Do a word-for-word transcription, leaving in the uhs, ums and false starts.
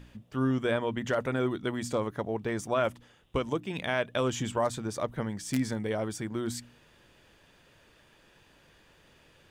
through the M L B draft. I know that we still have a couple of days left, but looking at L S U's roster this upcoming season, they obviously lose